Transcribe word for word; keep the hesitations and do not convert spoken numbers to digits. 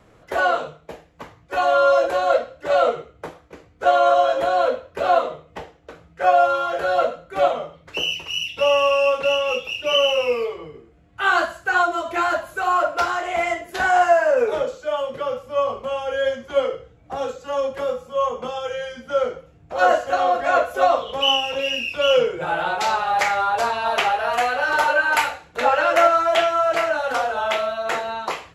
Go! Go, North, go! Go, North, go! Go, North, go! Go, North, go! 明日も勝つぞマリーンズ。明日も勝つぞマリーンズ。明日も勝つぞマリーンズ。明日も勝つぞマリーンズ。ララララララララララララララララララ